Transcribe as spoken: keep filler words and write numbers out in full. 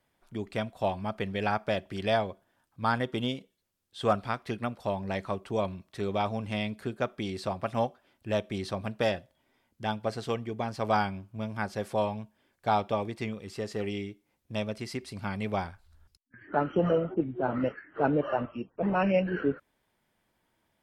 อยู่แคมป์ของมาเป็นเวลาแปดปีแล้วมาในปีนี้ส่วนพักถึกน้ำของไหลเข้าท่วมถือว่ารุนแรงคือกับปีสองพันหกและปีสองพันแปดดังประชาชนอยู่บ้านสว่างเมืองหาดไซฟองกล่าวต่อวิทยุเอเชียเสรีในวันที่สิบสิงหาคมนี้ว่าสามชั่วโมงขึ้นสามเมตรสามเมตรสามสิบมันมาแรงที่สุด